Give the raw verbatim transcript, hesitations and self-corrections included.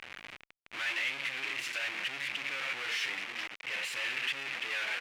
Mein Enkel ist ein tüchtiger Bursche, erzählte der